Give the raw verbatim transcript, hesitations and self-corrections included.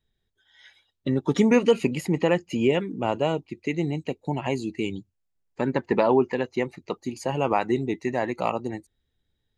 النيكوتين بيفضل في الجسم تلات أيام، بعدها بتبتدي إن أنت تكون عايزه تاني. فأنت بتبقى أول تلات أيام في التبطيل سهلة، بعدين بيبتدي عليك أعراض الانسحاب.